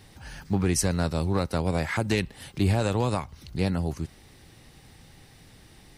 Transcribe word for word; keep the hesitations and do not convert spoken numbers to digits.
مبرزا ضرورة وضع حد لهذا الوضع، لأنه في